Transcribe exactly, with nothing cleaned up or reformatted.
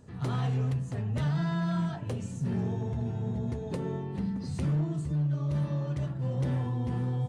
Ayon sa nais mo, susunod ako.